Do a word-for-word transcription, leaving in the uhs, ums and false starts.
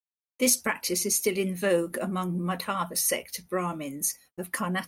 This practice is still in vogue among Madhava sect Brahmins of Karnataka.